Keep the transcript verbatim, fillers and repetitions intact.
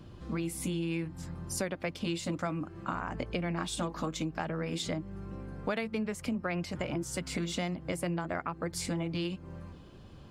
receive certification from uh, the International Coaching Federation. What I think this can bring to the institution is another opportunity